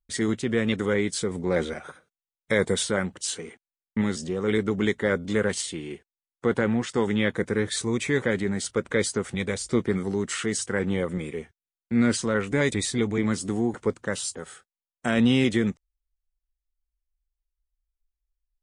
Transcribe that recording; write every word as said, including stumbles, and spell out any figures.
Си у тебя не двоится в глазах. Это санкции. Мы сделали дубликат для России. Потому что в некоторых случаях один из подкастов недоступен в лучшей стране в мире. Наслаждайтесь любым из двух подкастов. Они идент.